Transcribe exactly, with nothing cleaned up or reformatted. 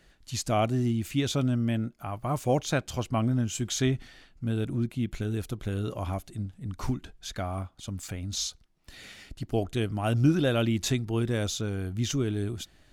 De startede i firserne, men har bare fortsat trods manglende succes med at udgive plade efter plade og haft en, en kult skare som fans. De brugte meget middelalderlige ting, både i deres øh, visuelle